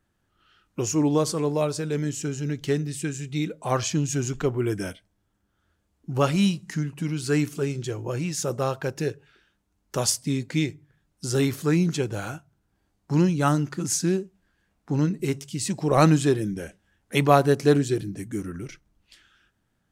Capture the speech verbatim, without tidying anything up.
Resulullah sallallahu aleyhi ve sellemin sözünü kendi sözü değil, arşın sözü kabul eder. Vahiy kültürü zayıflayınca, vahiy sadakati, tasdiki zayıflayınca da bunun yankısı, bunun etkisi Kur'an üzerinde, ibadetler üzerinde görülür.